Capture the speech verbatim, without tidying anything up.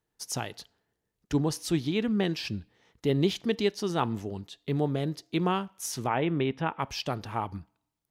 Zeit. Du musst zu jedem Menschen, der nicht mit dir zusammenwohnt, im Moment immer zwei Meter Abstand haben.